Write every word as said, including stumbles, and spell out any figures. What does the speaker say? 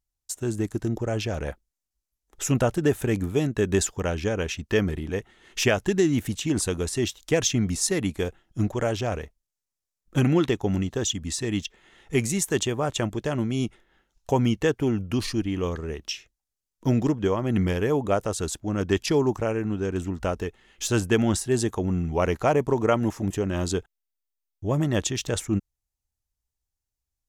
stăți decât încurajarea. Sunt atât de frecvente descurajarea și temerile și atât de dificil să găsești, chiar și în biserică, încurajare. În multe comunități și biserici există ceva ce am putea numi Comitetul Dușurilor Reci. Un grup de oameni mereu gata să spună de ce o lucrare nu dă rezultate și să-ți demonstreze că un oarecare program nu funcționează. Oamenii aceștia sunt